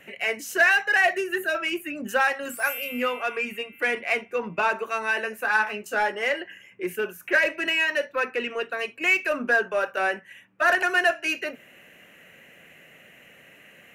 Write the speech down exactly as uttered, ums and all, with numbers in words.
And syempre, this is Amazing Janus, ang inyong amazing friend. And kung bago ka nga lang sa aking channel, i-subscribe mo na yan at huwag kalimutang i-click ang bell button para naman updated